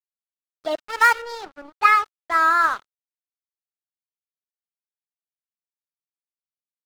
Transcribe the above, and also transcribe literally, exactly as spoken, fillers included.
예쁜 언니 문자 왔어.